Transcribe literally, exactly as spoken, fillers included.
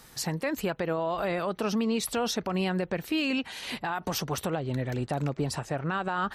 sentencia, pero eh, otros ministros se ponían de perfil. Ah, por supuesto, la Generalitat no piensa hacer nada.